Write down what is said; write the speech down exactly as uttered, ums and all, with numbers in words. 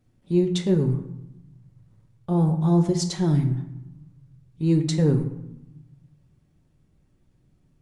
You too. Oh, all this time. You too.